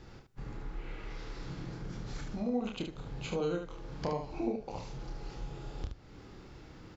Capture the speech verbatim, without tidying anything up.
мультик человек паук